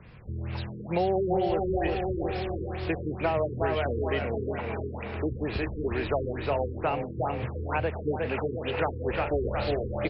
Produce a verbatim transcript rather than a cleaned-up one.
Small as this, this is no aboriginal. This is the result, result done, done adequately constructed force.